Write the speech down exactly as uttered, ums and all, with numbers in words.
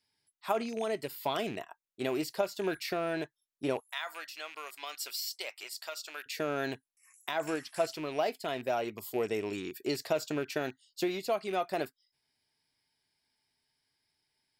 how do you want to define that? You know, is customer churn, you know, average number of months of stick? Is customer churn average customer lifetime value before they leave? Is customer churn, so are you talking about kind of